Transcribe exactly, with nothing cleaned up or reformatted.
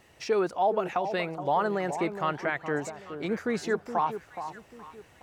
The show is all about helping lawn and landscape contractors increase your profit.